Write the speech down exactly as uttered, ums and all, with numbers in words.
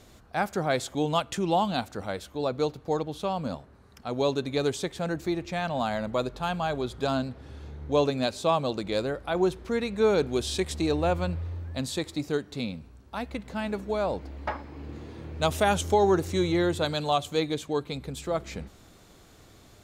After high school, not too long after high school, I built a portable sawmill. I welded together six hundred feet of channel iron, and by the time I was done welding that sawmill together, I was pretty good with sixty eleven and sixty thirteen. I could kind of weld. Now fast forward a few years, I'm in Las Vegas working construction.